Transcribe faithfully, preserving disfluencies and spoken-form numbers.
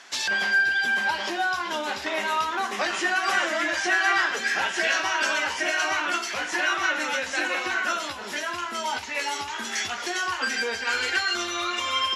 Alza la mano, alza la mano, alza la mano, alza la mano, alza la mano, alza la mano, alza la mano, alza la mano, alza la mano, alza la mano, alza la mano, alza la mano,